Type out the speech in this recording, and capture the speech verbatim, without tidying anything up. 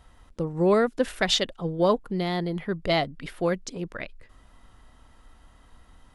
The roar of the freshet awoke Nan in her bed before daybreak.